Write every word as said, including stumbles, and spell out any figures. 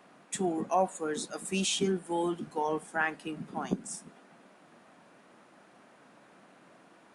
Tour offers official World Golf Ranking points.